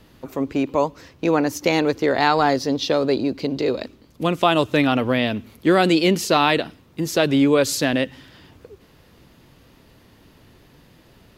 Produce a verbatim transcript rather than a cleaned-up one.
from people. You want to stand with your allies and show that you can do it. One final thing on Iran. You're on the inside, inside the U S Senate.